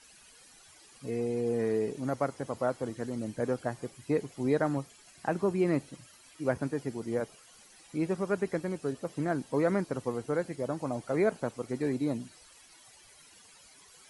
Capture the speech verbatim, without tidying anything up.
eh, una parte para poder actualizar el inventario cada vez que pusie- pudiéramos, algo bien hecho y bastante seguridad. Y eso fue prácticamente mi proyecto final. Obviamente los profesores se quedaron con la boca abierta porque ellos dirían,